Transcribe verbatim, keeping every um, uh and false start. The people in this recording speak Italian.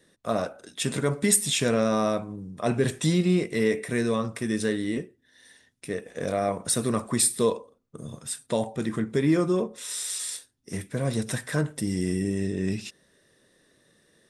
Allora, centrocampisti c'era mh, Albertini e credo anche Desailly, che era stato un acquisto eh, top di quel periodo. E però gli attaccanti.